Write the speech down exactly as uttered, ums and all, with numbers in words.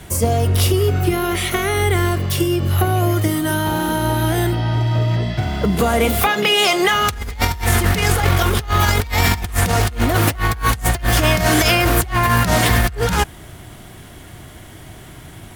Say keep your head up, keep holding on. But if I'm being honest, it feels like I'm haunted, stuck in the past, I can't live down.